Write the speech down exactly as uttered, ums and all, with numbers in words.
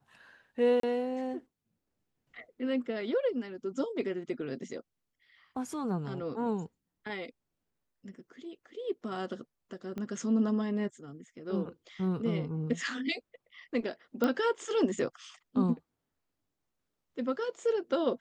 へえ。で、なんか夜になるとゾンビが出てくるんですよ。あ、そうなの？あの、うん。はい。なんかクリ、クリーパーだったか、なんかそんな名前のやつなんですけど、うん。うん。うで、ん。うん。それ、なんか爆発するんですよ。うん。で、爆発すると、